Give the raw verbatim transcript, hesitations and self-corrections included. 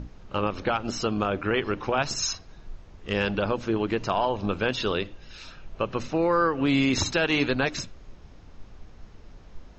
Um, I've gotten some uh, great requests, and uh, hopefully we'll get to all of them eventually. But before we study the next